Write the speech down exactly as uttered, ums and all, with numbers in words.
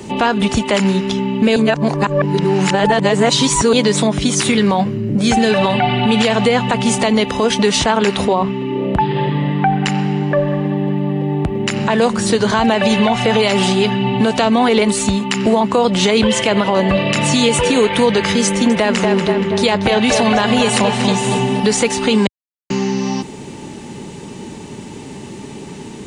pape du Titanic, Meïna Mohammad Chissoé de son fils Sulman, dix-neuf ans, milliardaire pakistanais proche de Charles trois. Alors que ce drame a vivement fait réagir, notamment Ellen C, ou encore James Cameron, C S T autour de Christine Davoud, qui a perdu son mari et son fils, de s'exprimer.